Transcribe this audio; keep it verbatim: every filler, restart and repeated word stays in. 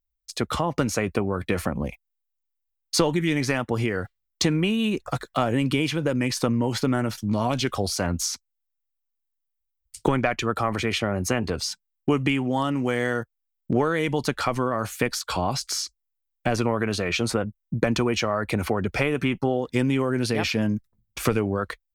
to compensate the work differently. So I'll give you an example here. To me, a, an engagement that makes the most amount of logical sense, going back to our conversation around incentives, would be one where we're able to cover our fixed costs as an organization so that Bento H R can afford to pay the people in the organization yep. for their work.